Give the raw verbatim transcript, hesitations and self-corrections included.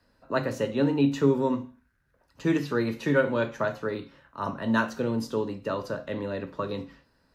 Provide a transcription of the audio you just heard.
Like I said, you only need two of them, two to three. If two don't work, try three. Um, and that's going to install the Delta emulator plugin.